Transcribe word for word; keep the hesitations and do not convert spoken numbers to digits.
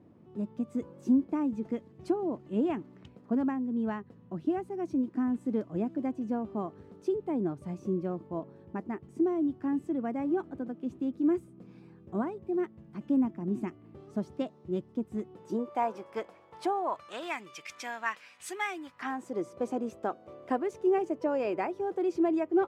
熱血賃貸塾超ええやん。この番組はお部屋探しに関するお役立ち情報、賃貸の最新情報、また住まいに関する話題をお届けしていきます。お相手は竹中美さん、そして熱血賃貸塾超ええやん塾長は住まいに関するスペシャリスト、株式会社長栄代表取締役の